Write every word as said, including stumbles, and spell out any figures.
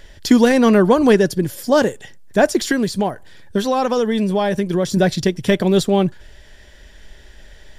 to land on a runway that's been flooded. That's extremely smart. There's a lot of other reasons why I think the Russians actually take the cake on this one.